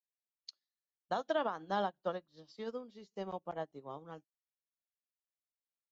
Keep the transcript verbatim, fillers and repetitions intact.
D'altra banda, l'actualització d'un sistema operatiu a un altre